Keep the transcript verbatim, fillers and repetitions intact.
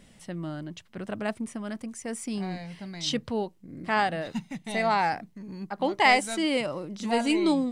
semana. Tipo, pra eu trabalhar fim de semana tem que ser assim. É, eu também. Tipo, cara, sei lá, acontece de vez em num.